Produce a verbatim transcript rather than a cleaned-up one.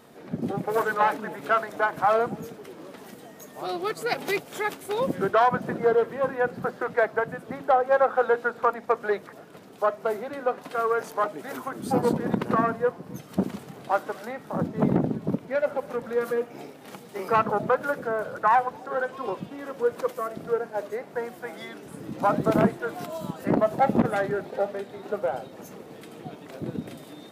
will more than likely be coming back home. Well, what's that big truck for? So dames en here, weer eens versoek ek dat dit nie daar enige lid is van die publiek wat by hierdie ligskou is, wat nie goed voel op hierdie stadium. Asseblief, as jy enige probleem het, jy kan onmiddellik daar op storing toe, of stuur 'n boodskap na die storing. Ek het mense hier wat bereid is en wat opgelei is om met die te werk.